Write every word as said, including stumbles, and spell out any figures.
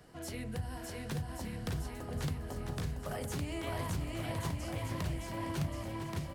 Тебя, тебя, тебя, тебя потерять.